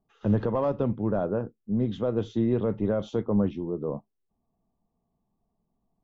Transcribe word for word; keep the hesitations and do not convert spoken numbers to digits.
En acabar la temporada, Meeks va decidir retirar-se com a jugador.